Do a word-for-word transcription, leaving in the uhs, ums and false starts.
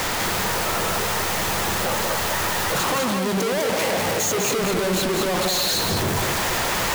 Frank de Dijk s'écrit Rodolphe Le Corse.